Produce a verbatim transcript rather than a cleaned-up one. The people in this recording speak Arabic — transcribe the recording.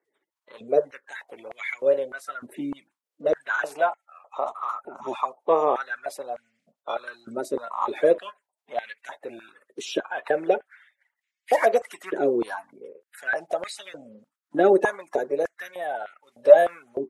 المادة بتاعته اللي هو حوالي مثلا في مادة عازلة هحطها على مثلا على مثلا على الحيطة يعني بتاعت الشقة كاملة. في حاجات كتير قوي يعني. فأنت مثلا ناوي تعمل تعديلات تانية قدام